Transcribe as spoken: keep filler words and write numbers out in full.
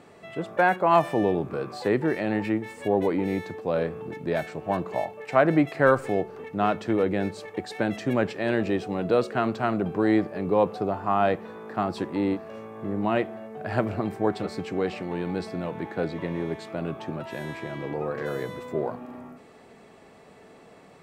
Just back off a little bit. Save your energy for what you need to play the actual horn call. Try to be careful not to, again, expend too much energy, so when it does come time to breathe and go up to the high concert E, you might have an unfortunate situation where you'll miss the note because, again, you've expended too much energy on the lower area before.